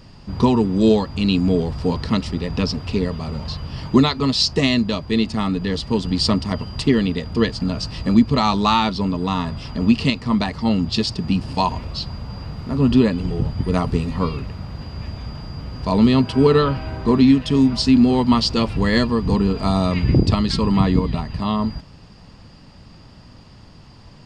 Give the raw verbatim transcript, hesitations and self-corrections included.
go to war anymore for a country that doesn't care about us. We're not going to stand up anytime that there's supposed to be some type of tyranny that threatens us, and we put our lives on the line, and we can't come back home just to be fathers. I'm not going to do that anymore without being heard. Follow me on Twitter. Go to YouTube. See more of my stuff wherever. Go to um, Tommy Sotomayor dot com.